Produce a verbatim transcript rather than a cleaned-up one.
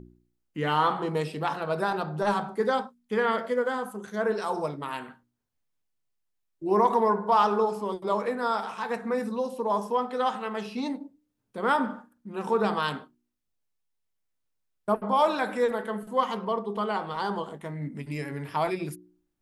يا عم ماشي بقى، احنا بدأنا بذهب كده كده كده، دهب في الخيار الأول معانا. ورقم أربعة الأقصر، لو لقينا حاجة تميز الأقصر وأسوان كده واحنا ماشيين تمام ناخدها معانا. طب بقول لك ايه، انا كان في واحد برضو طالع معايا م- كان من من حوالي